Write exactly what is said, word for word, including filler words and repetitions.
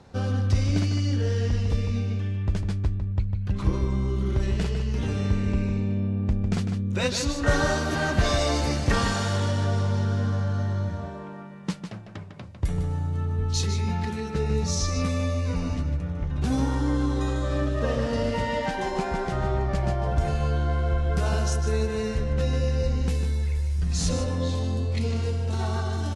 Partirei, correrei verso un'altra verità. Ci credessi un tempo, basterebbe solo che